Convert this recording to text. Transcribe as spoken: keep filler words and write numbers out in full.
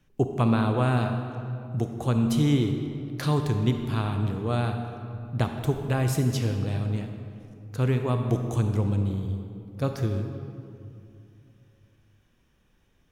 อุปมาว่าบุคคลที่เข้าถึงนิพพานหรือว่าดับทุกข์ได้สิ้นเชิงแล้วเนี่ยเขาเรียกว่าบุคคลรมณีก็คือ